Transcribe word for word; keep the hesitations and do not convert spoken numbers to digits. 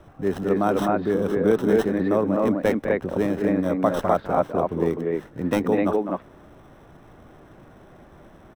Deze dramatische gebeurtenis een enorme impact op de vereniging Pak Zwart de afgelopen week. Ik denk ook nog